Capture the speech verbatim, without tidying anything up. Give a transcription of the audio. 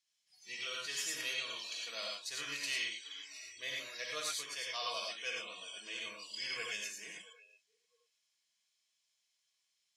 దీంట్లో వచ్చేసి మెయిన్ ఇక్కడ చెరువు నుంచి మెయిన్ నెట్వర్క్స్ వచ్చే కాలువ రిపేర్ మెయిన్ వీడు పెట్టేసి